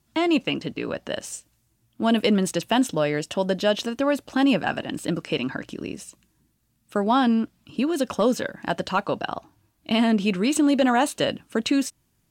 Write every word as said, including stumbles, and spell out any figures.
anything to do with this. One of Inman's defense lawyers told the judge that there was plenty of evidence implicating Hercules. For one, he was a closer at the Taco Bell, and he'd recently been arrested for two